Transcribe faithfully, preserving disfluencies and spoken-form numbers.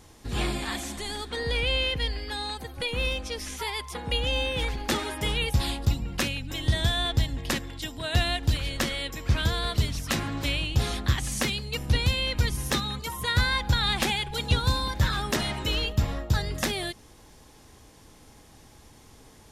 I still believe in all the things you said to me in those days. You gave me love and kept your word with every promise you made. I sing your favorite song inside my head when you're not with me until